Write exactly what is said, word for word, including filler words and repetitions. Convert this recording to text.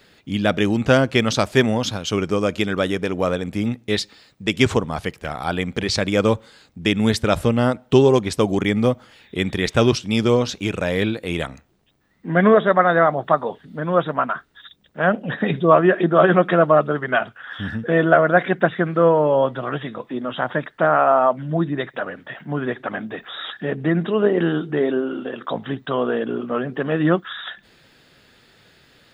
Y la pregunta que nos hacemos, sobre todo aquí en el Valle del Guadalentín, es ¿de qué forma afecta al empresariado de nuestra zona todo lo que está ocurriendo entre Estados Unidos, Israel e Irán? Menuda semana llevamos, Paco, menuda semana. ¿Eh? Y todavía y todavía nos queda para terminar. Uh-huh. Eh, la verdad es que está siendo terrorífico y nos afecta muy directamente, muy directamente. Eh, dentro del, del, del conflicto del Oriente Medio,